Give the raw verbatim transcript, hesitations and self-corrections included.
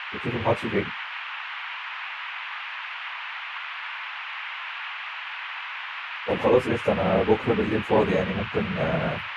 نشوف الماتش فين. طب خلاص قشطة، أنا بكرة بالليل فاضي يعني، ممكن